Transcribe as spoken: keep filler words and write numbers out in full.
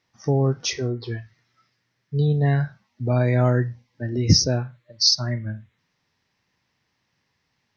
four children: Nina, Bayard, Melissa, and Simon.